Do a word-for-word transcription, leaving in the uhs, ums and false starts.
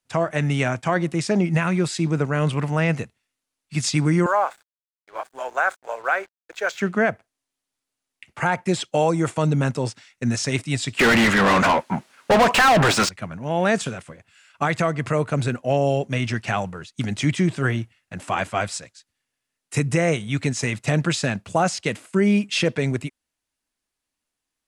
tar and the uh, target they send you, now you'll see where the rounds would have landed. You can see where you're off. You're off low left, low right. Adjust your grip. Practice all your fundamentals in the safety and security of your own home. Well, what calibers does it come in? Well, I'll answer that for you. iTarget Pro comes in all major calibers, even two twenty-three and five fifty-six. Today, you can save ten percent plus get free shipping with the